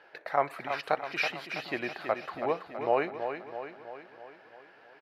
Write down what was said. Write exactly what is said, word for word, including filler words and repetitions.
kam für die stadtgeschichtliche Literatur neu